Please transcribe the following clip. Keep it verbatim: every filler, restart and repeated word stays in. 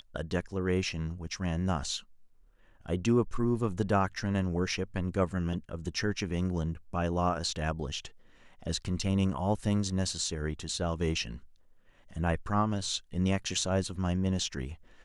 a declaration which ran thus: I do approve of the doctrine and worship and government of the Church of England by law established, as containing all things necessary to salvation, and I promise, in the exercise of my ministry,